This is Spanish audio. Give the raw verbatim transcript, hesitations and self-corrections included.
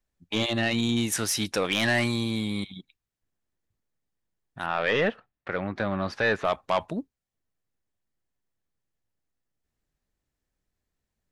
Bien ahí, Sosito, bien ahí. A ver, pregúntenme ustedes a Papu.